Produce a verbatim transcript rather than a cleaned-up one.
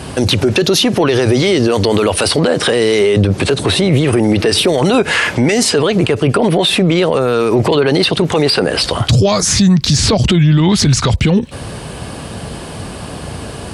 Un petit peu peut-être aussi pour les réveiller dans, dans leur façon d'être et de peut-être aussi vivre une mutation en eux. Mais c'est vrai que les Capricornes vont subir euh, au cours de l'année, surtout le premier semestre. Trois signes qui sortent du lot, c'est le Scorpion.